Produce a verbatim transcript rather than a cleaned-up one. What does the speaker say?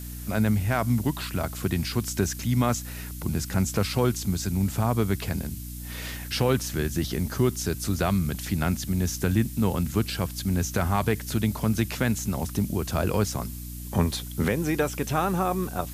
An einem herben Rückschlag für den Schutz des Klimas. Bundeskanzler Scholz müsse nun Farbe bekennen. Scholz will sich in Kürze zusammen mit Finanzminister Lindner und Wirtschaftsminister Habeck zu den Konsequenzen aus dem Urteil äußern. Und wenn sie das getan haben,